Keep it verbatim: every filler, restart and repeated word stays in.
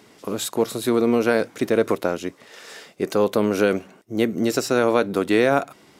Skôr som si uvedomil, že aj pri tej reportáži je to o tom, že ne, nezasahovať do deja,